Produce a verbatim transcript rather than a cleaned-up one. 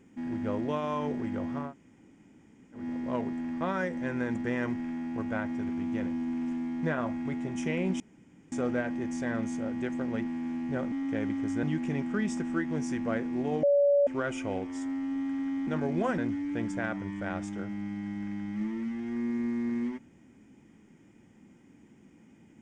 we go low, we go high, we go low, we go high, and then bam, we're back to the beginning. Now, we can change so that it sounds uh, differently. Now, okay, because then you can increase the frequency by low thresholds. Number one, things happen faster.